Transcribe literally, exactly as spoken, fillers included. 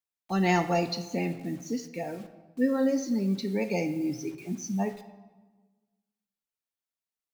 On our way to San Francisco, we were listening to reggae music and smoking.